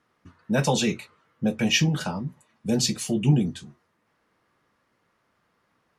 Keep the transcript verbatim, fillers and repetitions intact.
Net als ik, met pensioen gaan wens ik voldoening toe.